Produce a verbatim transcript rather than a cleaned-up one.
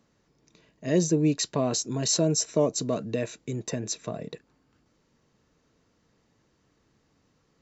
as the weeks passed my son's thoughts about death intensified